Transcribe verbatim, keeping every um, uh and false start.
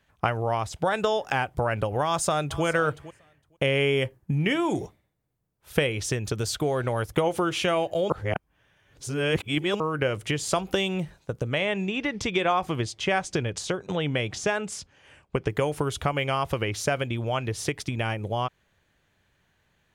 I'm Ross Brendel at Brendel Ross on Twitter. A new face into the Score North Gopher show. Only heard of just something that the man needed to get off of his chest, and it certainly makes sense with the Gophers coming off of a seventy-one to sixty-nine loss.